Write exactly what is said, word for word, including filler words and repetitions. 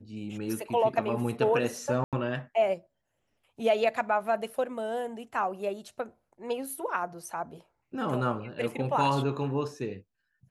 De meio você que coloca ficava muita força, pressão, né? É. E aí acabava deformando e tal. E aí, tipo, meio zoado, sabe? Não, então, não, eu, eu concordo plástico. com você.